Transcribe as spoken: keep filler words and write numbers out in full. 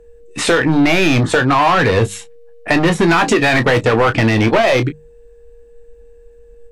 certain names, certain artists, and this is not to denigrate their work in any way,